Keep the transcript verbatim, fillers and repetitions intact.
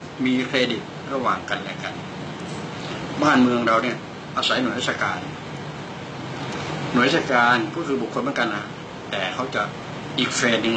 มีเครดิตระหว่างกันและกันบ้านเมืองเราเนี่ยอาศัยหน่วยราชการหน่วยราชการก็คือบุคคลเหมือนกันนะแต่เขาจะอีกเฟสหนึ่ง